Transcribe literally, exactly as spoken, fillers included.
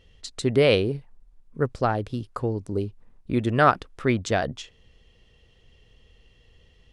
"Today," replied he coldly, "you do not prejudge."